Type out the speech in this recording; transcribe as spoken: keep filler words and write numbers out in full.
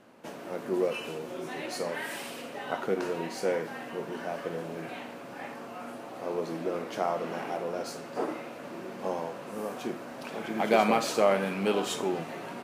I grew up doing music, so I couldn't really say what was happening when I was a young child in my adolescence. Um, what about you? you I got my start in middle school.